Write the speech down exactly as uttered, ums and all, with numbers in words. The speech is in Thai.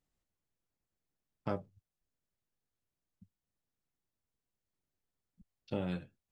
ครับใช่